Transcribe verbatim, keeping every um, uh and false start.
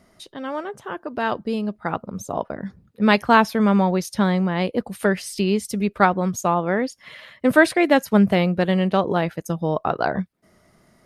and I want to talk about being a problem solver. In my classroom, I'm always telling my equal firsties to be problem solvers. In first grade, that's one thing, but in adult life, it's a whole other.